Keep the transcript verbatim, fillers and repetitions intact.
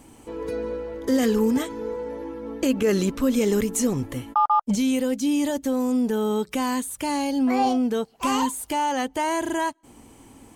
La luna e Gallipoli all'orizzonte. Giro, giro tondo, casca il mondo, casca la terra.